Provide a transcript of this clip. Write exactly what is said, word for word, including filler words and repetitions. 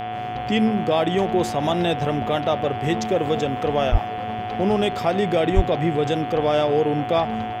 तीन गाड़ियों को सामान्य धर्मकांटा पर भेजकर वजन करवाया। उन्होंने खाली गाड़ियों का भी वजन करवाया और उनका